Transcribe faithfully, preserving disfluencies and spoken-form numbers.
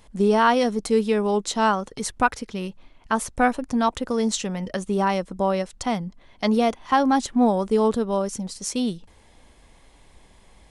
The eye of a two-year-old child is practically as perfect an optical instrument as the eye of a boy of ten, and yet how much more the older boy seems to see.